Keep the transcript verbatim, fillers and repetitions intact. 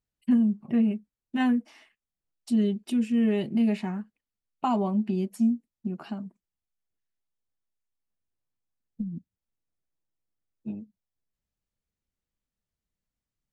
嗯，对，那只就是那个啥，《霸王别姬》，你有看吗？嗯嗯